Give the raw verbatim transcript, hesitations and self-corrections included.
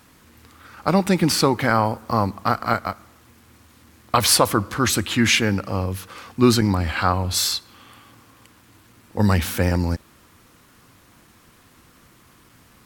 I don't think in SoCal, um, I, I, I've suffered persecution of losing my house or my family.